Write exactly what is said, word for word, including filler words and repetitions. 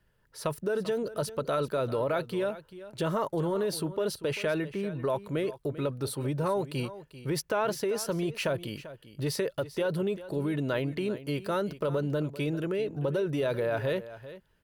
सफदरजंग अस्पताल का दौरा किया, जहां उन्होंने सुपर स्पेशलिटी ब्लॉक में उपलब्ध सुविधाओं की विस्तार से समीक्षा की, जिसे अत्याधुनिक कोविड नाइनटीन एकांत प्रबंधन केंद्र में बदल दिया गया है।